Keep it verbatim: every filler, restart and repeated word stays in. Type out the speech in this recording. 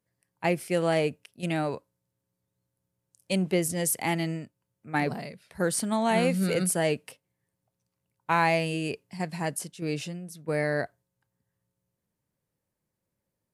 I feel like, you know, in business and in my life. personal life, mm-hmm. it's like I have had situations where